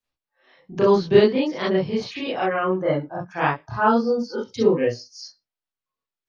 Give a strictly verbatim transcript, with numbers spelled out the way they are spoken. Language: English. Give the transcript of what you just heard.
Those buildings and the history around them attract thousands of tourists.